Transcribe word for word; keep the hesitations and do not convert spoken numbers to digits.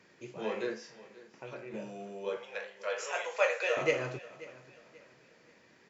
Oh that's hard to I mean like if I don't know if like that lah